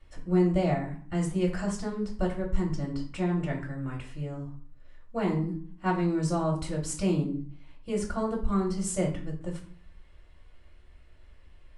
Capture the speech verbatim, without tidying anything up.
when there, as the accustomed but repentant dram-drinker might feel, when, having resolved to abstain, he is called upon to sit with the